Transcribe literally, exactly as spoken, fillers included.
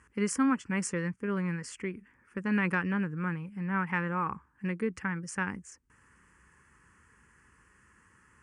It is so much nicer than fiddling in the street, for then I got none of the money, and now I have it all, and a good time besides.